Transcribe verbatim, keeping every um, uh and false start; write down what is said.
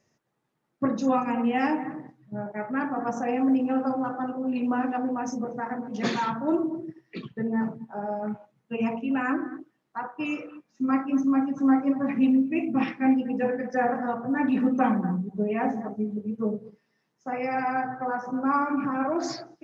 perjuangannya, karena bapak saya meninggal tahun delapan puluh lima, kami masih bertahan tiga tahun dengan uh, keyakinan, tapi semakin semakin semakin terhimpit, bahkan dikejar-kejar uh, pernah di hutan, gitu ya, seperti begitu. Saya kelas enam harus